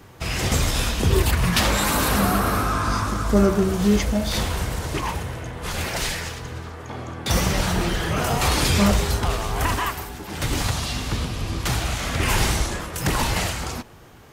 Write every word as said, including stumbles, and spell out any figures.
Pour le B deux, je pense. Voilà.